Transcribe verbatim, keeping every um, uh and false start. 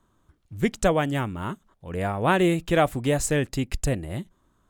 Victor Wanyama, ũrĩa warĩ kĩrabu gĩa Celtic tene,